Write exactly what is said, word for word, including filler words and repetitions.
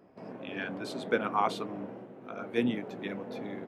And this has been an awesome uh, venue to be able to